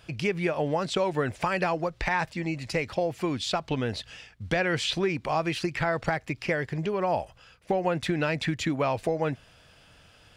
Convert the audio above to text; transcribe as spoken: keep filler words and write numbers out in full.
give you a once-over and find out what path you need to take, whole foods, supplements, better sleep, obviously chiropractic care. It can do it all. four one two, nine two two, W E L L, four one two